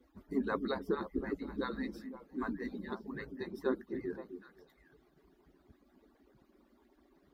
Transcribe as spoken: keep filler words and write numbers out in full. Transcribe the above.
En la plaza Merindades mantenía una intensa actividad.